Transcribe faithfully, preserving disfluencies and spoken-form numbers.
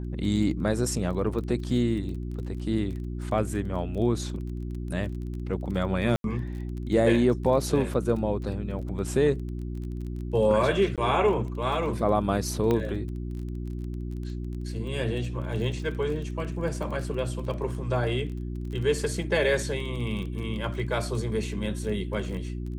E, mas assim, agora eu vou ter que vou ter que fazer meu almoço, né, pra eu comer amanhã. Hum. E aí é, eu posso é. fazer uma outra reunião com você? Pode, claro, claro. Falar mais sobre. É. Sim, a gente, a gente depois a gente pode conversar mais sobre o assunto, aprofundar aí e ver se você se interessa em, em aplicar seus investimentos aí com a gente.